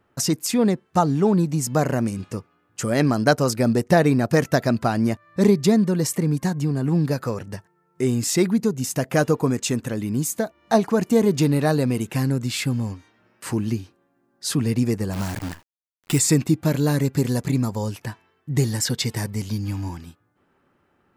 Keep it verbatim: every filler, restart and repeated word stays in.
la sezione palloni di sbarramento, cioè mandato a sgambettare in aperta campagna, reggendo l'estremità di una lunga corda, e in seguito distaccato come centralinista al quartiere generale americano di Chaumont. Fu lì, sulle rive della Marna, che sentì parlare per la prima volta della Società degli Gnomoni.